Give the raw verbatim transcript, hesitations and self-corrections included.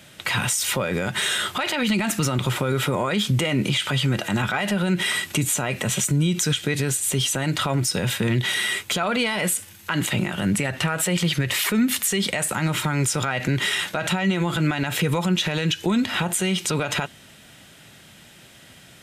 Podcast-Folge. Heute habe ich eine ganz besondere Folge für euch, denn ich spreche mit einer Reiterin, die zeigt, dass es nie zu spät ist, sich seinen Traum zu erfüllen. Claudia ist Anfängerin. Sie hat tatsächlich mit fünfzig erst angefangen zu reiten, war Teilnehmerin meiner vier Wochen Challenge und hat sich sogar tatsächlich